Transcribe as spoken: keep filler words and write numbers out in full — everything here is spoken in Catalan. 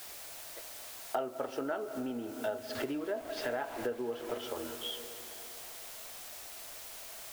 El personal mínim a adscriure serà de dues persones.